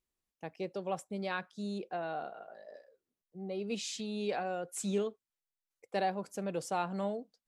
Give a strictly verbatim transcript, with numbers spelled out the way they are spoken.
tak je to vlastně nějaký uh, nejvyšší uh, cíl, kterého chceme dosáhnout.